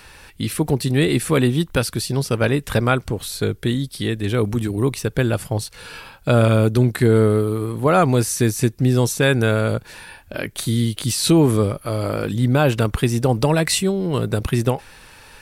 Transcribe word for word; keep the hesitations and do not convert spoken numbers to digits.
Il faut continuer, il faut aller vite parce que sinon ça va aller très mal pour ce pays qui est déjà au bout du rouleau, qui s'appelle la France. Euh, donc euh, voilà, moi c'est cette mise en scène euh, qui, qui sauve euh, l'image d'un président dans l'action, d'un président